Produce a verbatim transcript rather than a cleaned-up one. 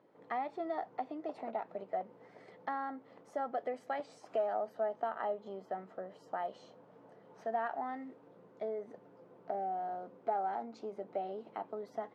I turned out, I think they turned out pretty good. Um, so, but they're slice scale, so I thought I would use them for slice. So that one is uh, Bella, and she's a Bay Appaloosa.